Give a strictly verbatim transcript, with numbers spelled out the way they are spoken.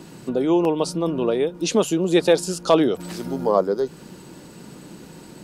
yoğun olmasından dolayı içme suyumuz yetersiz kalıyor. Bizim bu mahallede